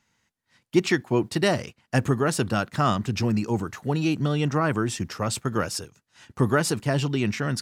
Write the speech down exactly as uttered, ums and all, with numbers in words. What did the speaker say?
Get your quote today at Progressive dot com to join the over twenty-eight million drivers who trust Progressive. Progressive Casualty Insurance